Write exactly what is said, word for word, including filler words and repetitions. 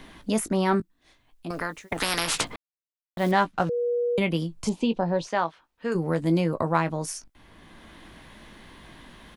Yes, ma'am. And Gertrude vanished. Enough of unity to see for herself who were the new arrivals.